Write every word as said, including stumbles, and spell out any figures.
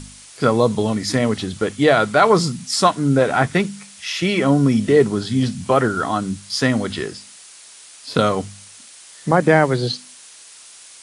because I love bologna sandwiches. But yeah, that was something that I think she only did was use butter on sandwiches. So my dad was just